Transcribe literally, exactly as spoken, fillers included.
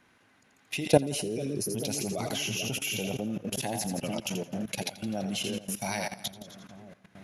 Peter Michel ist mit der slowakischen Schriftstellerin und Fernsehmoderatorin Katarina Michel verheiratet.